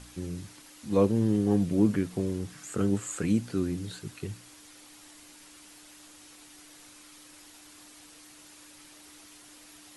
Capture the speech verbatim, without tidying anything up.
Logo um hambúrguer com frango frito e não sei o que.